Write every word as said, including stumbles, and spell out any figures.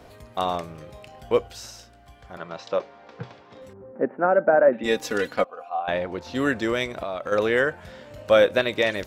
Um, whoops, kind of messed up. It's not a bad idea to recover high, which you were doing uh, earlier, but then again, if